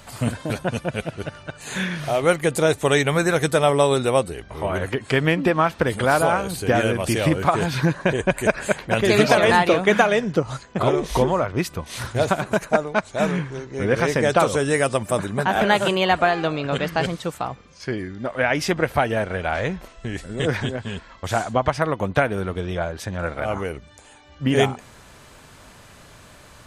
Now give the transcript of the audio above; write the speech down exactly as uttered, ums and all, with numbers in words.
A ver qué traes por ahí. No me digas que te han hablado del debate. Joder, qué, qué mente más preclara. Joder, te anticipas. ¿Qué, qué, qué, me qué talento, qué talento. ¿Cómo, ¿Cómo lo has visto? Claro, claro. Que, me dejas que, que esto se llega tan fácilmente. Haz una quiniela para el domingo, que estás enchufado. Sí, no, ahí siempre falla Herrera, ¿eh? O sea, va a pasar lo contrario de lo que diga el señor Herrera. A ver. Mira... En...